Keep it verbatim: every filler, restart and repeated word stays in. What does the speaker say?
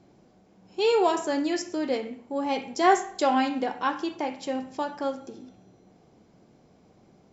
he was a new student who had just joined the architecture faculty